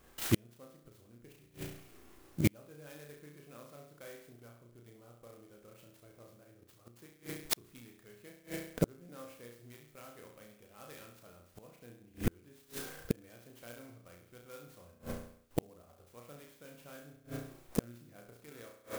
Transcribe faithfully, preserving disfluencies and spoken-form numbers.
vierundzwanzig Personen bestätigt. Wie lautete eine der kritischen Aussagen zu G A I X im Cloud Computing Marktbarometer Deutschland zweitausendeinundzwanzig? Zu viele Köche. Darüber hinaus stellt sich mir die Frage, ob eine gerade Anzahl an Vorständen nicht blöd ist, wenn Mehrheitsentscheidungen herbeigeführt werden sollen. Oder hat der Vorstand nichts zu entscheiden? Dann will sich halt das Gerät